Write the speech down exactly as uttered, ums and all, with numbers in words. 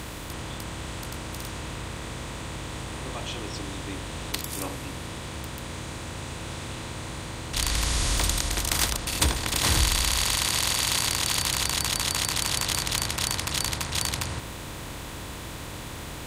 Zobaczymy, co mi zrobi.